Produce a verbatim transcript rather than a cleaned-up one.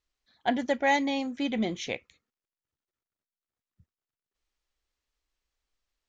under the brand name Vitaminchick.